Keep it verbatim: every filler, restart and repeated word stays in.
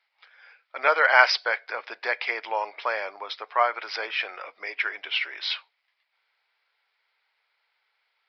Another aspect of the decade-long plan was the privatization of major industries.